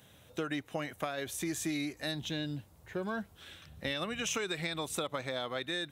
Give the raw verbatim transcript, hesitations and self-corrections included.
thirty point five c c engine trimmer. And let me just show you the handle setup I have. I did